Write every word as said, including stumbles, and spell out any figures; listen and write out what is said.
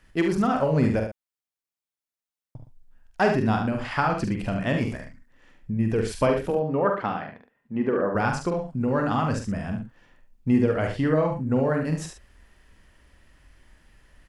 It was not only that I did not know how to become anything, neither spiteful nor kind, neither a rascal nor an honest man, neither a hero nor an inst-